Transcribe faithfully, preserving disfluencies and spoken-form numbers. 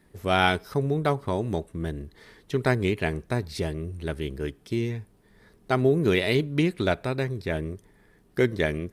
và không muốn đau khổ một mình. Chúng ta nghĩ rằng ta giận là vì người kia. Ta muốn người ấy biết là ta đang giận. Cơn giận